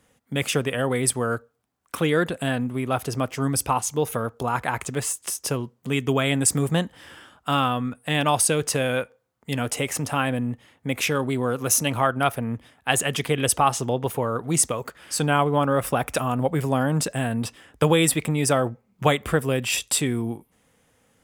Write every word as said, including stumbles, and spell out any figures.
make sure the airways were cleared and we left as much room as possible for Black activists to lead the way in this movement. Um, and also to, you know, take some time and make sure we were listening hard enough and as educated as possible before we spoke. So now we want to reflect on what we've learned and the ways we can use our white privilege to